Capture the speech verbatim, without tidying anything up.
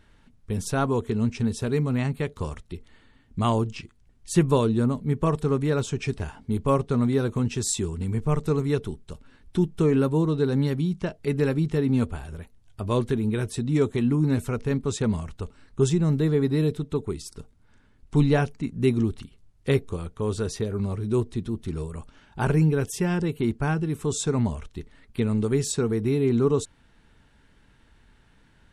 Pensavo che non ce ne saremmo neanche accorti, ma oggi, se vogliono, mi portano via la società, mi portano via le concessioni, mi portano via tutto, tutto il lavoro della mia vita e della vita di mio padre. A volte ringrazio Dio che lui nel frattempo sia morto, così non deve vedere tutto questo. Pugliatti deglutì. Ecco a cosa si erano ridotti tutti loro, a ringraziare che i padri fossero morti, che non dovessero vedere il loro